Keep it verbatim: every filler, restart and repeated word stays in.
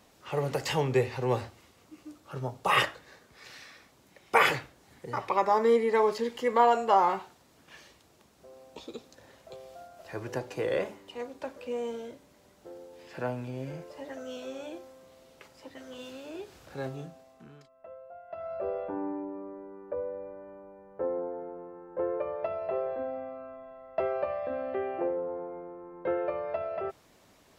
하루만 딱 참으면 돼. 하루만. 하루만 빡! 빡! 아빠가 남의 일이라고 저렇게 말한다. 잘 부탁해. 잘 부탁해. 사랑해. 사랑해. 사랑해. 사랑해. 응.